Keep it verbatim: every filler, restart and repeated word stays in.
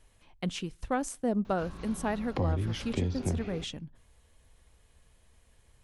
and she thrusts them both inside her glove for future consideration.